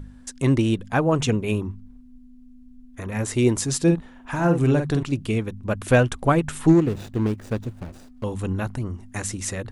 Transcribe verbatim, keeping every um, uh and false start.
Indeed, I want your name." And as he insisted, Hal reluctantly gave it, but felt quite foolish to make such a fuss over nothing, as he said.